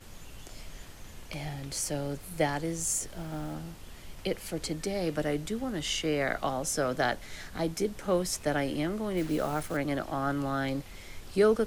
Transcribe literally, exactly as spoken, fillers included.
And so that is uh, it for today. But I do want to share also that I did post that I am going to be offering an online yoga